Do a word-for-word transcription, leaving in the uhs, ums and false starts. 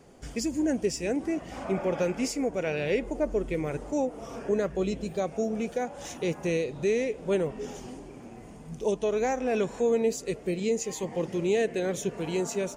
Eso fue un antecedente importantísimo para la época porque marcó una política pública este, de, bueno, otorgarle a los jóvenes experiencias, oportunidad de tener sus experiencias